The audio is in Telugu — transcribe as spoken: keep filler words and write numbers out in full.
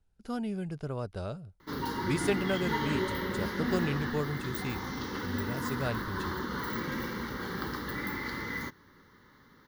థాన్ ఈవెంట్ తర్వాత బిసెంట్ నగర్ బీచ్ చెత్తతో నిండిపోవడం చూసి నిరాశగా అనిపించింది.